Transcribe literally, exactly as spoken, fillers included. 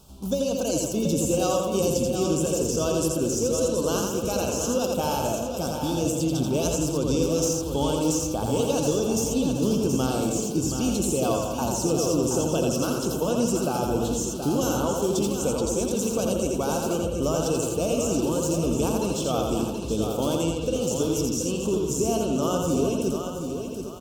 Venha para Speed Selfie e adquira os acessórios para o seu celular ficar à sua cara. Capinhas de diversos modelos, fones, carregadores e muito mais. Speed Selfie, a sua solução para smartphones e tablets. Rua Alfield, setecentos e quarenta e quatro, lojas dez e onze no Garden Shopping. Telefone três dois um cinco, zero nove oito nove.